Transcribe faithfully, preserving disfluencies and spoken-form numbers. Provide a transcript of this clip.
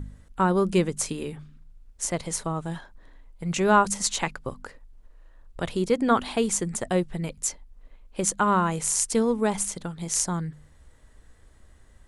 "I will give it to you," said his father, and drew out his cheque-book. But he did not hasten to open it. His eyes still rested on his son.